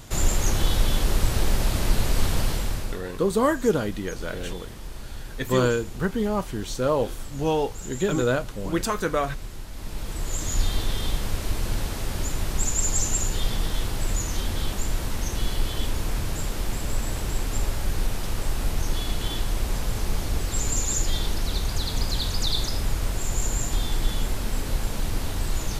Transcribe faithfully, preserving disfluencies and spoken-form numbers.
Right. Those are good ideas, actually. Right. If but you, ripping off yourself, well, you're getting I mean, to that point. We talked about